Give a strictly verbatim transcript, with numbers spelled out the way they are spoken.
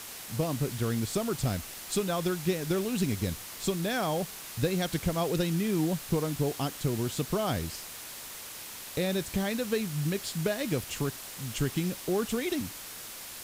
bump during the summertime. So now they're they're losing again. So now they have to come out with a new quote-unquote October surprise. And it's kind of a mixed bag of trick, tricking or treating.